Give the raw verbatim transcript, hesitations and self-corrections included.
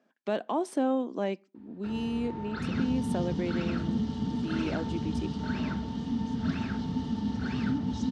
But also, like, we need to be celebrating the L G B T